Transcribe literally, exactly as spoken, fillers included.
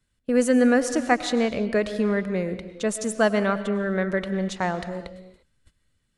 He was in the most affectionate and good-humored mood, just as Levin often remembered him in childhood.